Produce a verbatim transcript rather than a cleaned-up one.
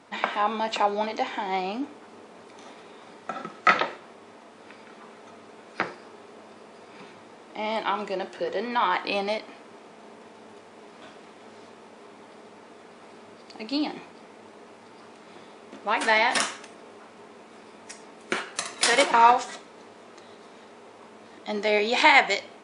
how much I wanted to hang. And I'm going to put a knot in it again, like that. Cut it off, and there you have it.